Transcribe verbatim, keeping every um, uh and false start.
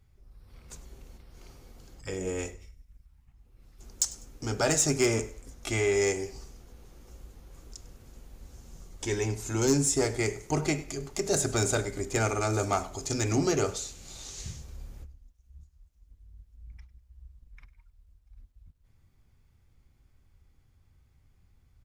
Eh, me parece que, que, que la influencia que... ¿Por qué, qué, qué te hace pensar que Cristiano Ronaldo es más? ¿Cuestión de números?